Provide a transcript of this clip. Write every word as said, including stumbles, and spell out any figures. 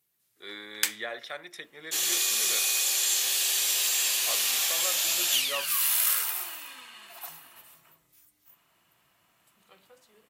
Ee, yelkenli tekneleri biliyorsun değil mi? Abi insanlar bunda dünya...